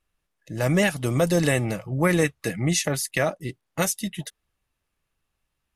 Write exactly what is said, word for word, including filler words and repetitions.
La mère de Madeleine Ouellette-Michalska est institutrice.